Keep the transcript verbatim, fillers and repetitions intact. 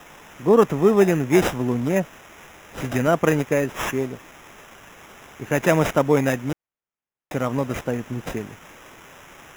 Город вывален весь в луне, седина проникает в щели. И хотя мы с тобой на дне, все равно достают метели.